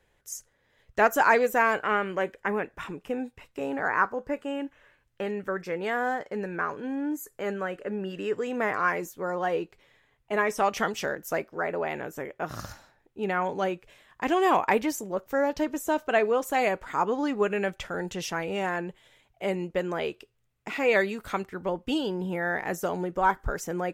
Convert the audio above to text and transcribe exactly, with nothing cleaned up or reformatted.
That's what I was at, um, like, I went pumpkin picking or apple picking in Virginia in the mountains, and, like, immediately my eyes were, like, and I saw Trump shirts, like, right away, and I was like, ugh, you know, like, I don't know, I just look for that type of stuff, but I will say I probably wouldn't have turned to Cheyenne and been like, hey, are you comfortable being here as the only black person? Like,